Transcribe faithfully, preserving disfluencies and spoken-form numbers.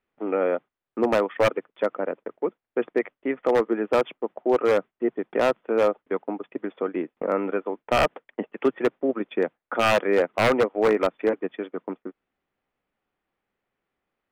nu mai ușoară decât cea care a trecut. Respectiv s-au mobilizat și procură de pe piață biocombustibili solizi. În rezultat, instituțiile publice care au nevoie la fel de acești biocombustibili